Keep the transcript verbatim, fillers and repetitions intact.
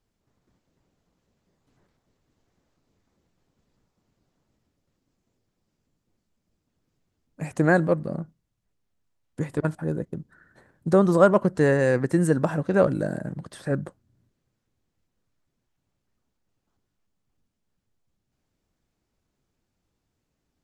احتمال برضه اه. في احتمال في حاجه زي كده. انت وانت صغير بقى كنت بتنزل البحر وكده ولا ما كنتش بتحبه؟